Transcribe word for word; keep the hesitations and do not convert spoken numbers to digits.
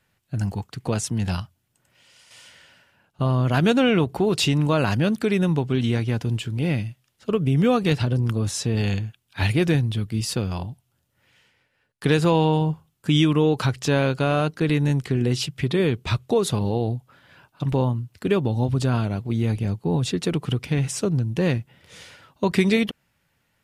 라는 곡 듣고 왔습니다. 어, 라면을 놓고 지인과 라면 끓이는 법을 이야기하던 중에 서로 미묘하게 다른 것을 알게 된 적이 있어요. 그래서 그 이후로 각자가 끓이는 그 레시피를 바꿔서 한번 끓여 먹어보자라고 이야기하고 실제로 그렇게 했었는데 어, 굉장히